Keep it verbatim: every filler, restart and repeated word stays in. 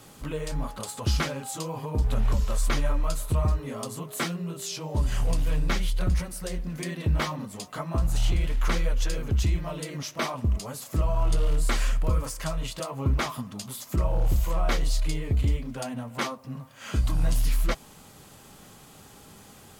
Problem, macht das doch schnell zu Hook, dann kommt das mehrmals dran, ja so zündet's schon. Und wenn nicht, dann translaten wir den Namen, so kann man sich jede Creativity mal eben sparen. Du heißt Flawless, boy, was kann ich da wohl machen? Du bist flowfrei, ich gehe gegen dein Erwarten. Du nennst dich Flaw